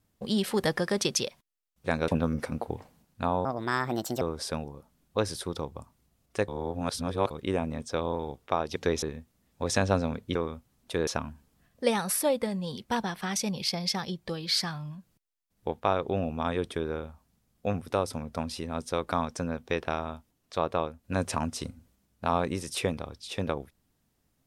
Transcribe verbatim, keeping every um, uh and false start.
义父的哥哥姐姐，两个我都没看过。然后我妈很年轻就生我，二十出头吧。在我我生后一两年之后，我爸就对视我身上怎么一就觉得伤。两岁的你，爸爸发现你身上一堆伤。我爸问我妈，又觉得问不到什么东西，然后之后刚好真的被他抓到那场景，然后一直劝导劝导我。